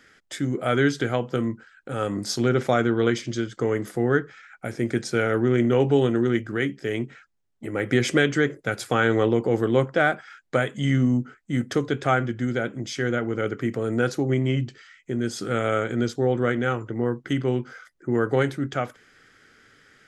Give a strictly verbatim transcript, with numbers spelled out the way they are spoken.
to others to help them um, solidify their relationships going forward. I think it's a really noble and a really great thing. You might be a schmendrick, that's fine, we'll look overlook that, but you you took the time to do that and share that with other people, and that's what we need in this uh, in this world right now. The more people who are going through tough